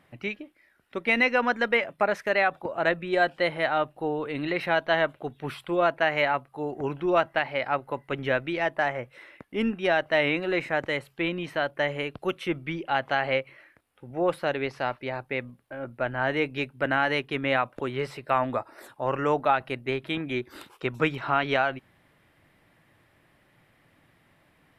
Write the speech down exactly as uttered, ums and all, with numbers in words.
ठीक है। तो कहने का मतलब है, परस करें आपको अरबी आता है, आपको इंग्लिश आता है, आपको पुश्तो आता है, आपको उर्दू आता है, आपको पंजाबी आता है, हिंदी आता है, इंग्लिश आता है, स्पेनिश आता है, कुछ भी आता है, तो वो सर्विस आप यहाँ पे बना दे गिग बना दे कि मैं आपको ये सिखाऊंगा, और लोग आके देखेंगे कि भाई हाँ यार